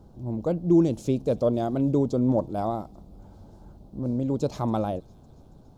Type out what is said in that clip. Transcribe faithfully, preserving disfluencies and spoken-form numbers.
ผมก็ดู Netflix แต่ตอนเนี้ยมันดูจนหมดแล้วอ่ะมันไม่รู้จะทำอะไร